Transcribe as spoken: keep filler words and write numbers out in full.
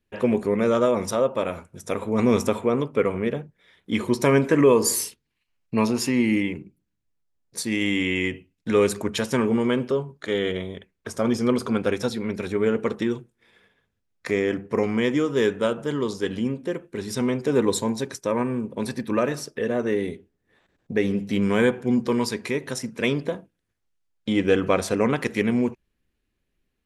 como que una edad avanzada para estar jugando donde está jugando, pero mira, y justamente los, no sé si, si lo escuchaste en algún momento, que estaban diciendo los comentaristas mientras yo veía el partido, que el promedio de edad de los del Inter, precisamente de los once que estaban, once titulares, era de veintinueve punto no sé qué, casi treinta, y del Barcelona, que tiene mucho